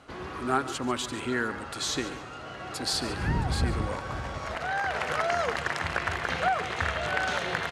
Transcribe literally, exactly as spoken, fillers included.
Not so much to hear, but to see, to see, to see the world.